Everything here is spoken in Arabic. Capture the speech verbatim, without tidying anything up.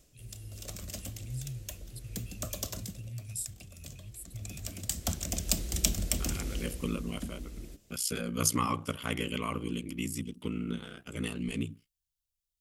انا ليا في كل انواع فعلا، بس بسمع اكتر حاجه غير العربي والانجليزي بتكون اغاني الماني.